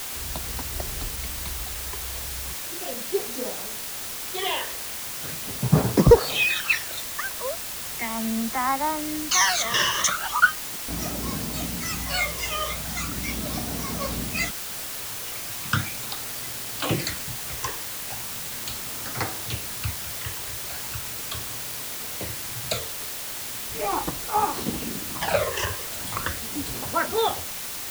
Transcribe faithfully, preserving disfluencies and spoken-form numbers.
Get down. Get out. Dun, dun, dun, dun. Yeah. Oh. What? Look.